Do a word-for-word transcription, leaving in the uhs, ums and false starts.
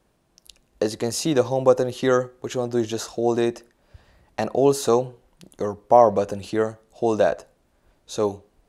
As you can see, the home button here, what you want to do is just hold it, and also your power button here, hold that. So